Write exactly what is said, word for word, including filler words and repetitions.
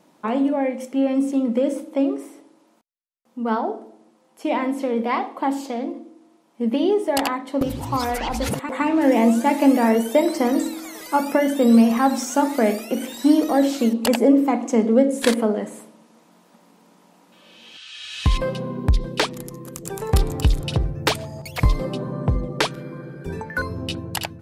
why you are experiencing these things? Well, to answer that question, these are actually part of the primary and secondary symptoms a person may have suffered if he or she is infected with syphilis.